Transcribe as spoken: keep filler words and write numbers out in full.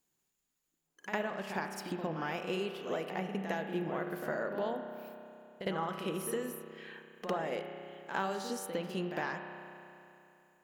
I don't attract people my age. Like, I think that would be more preferable in all cases. But I was just thinking back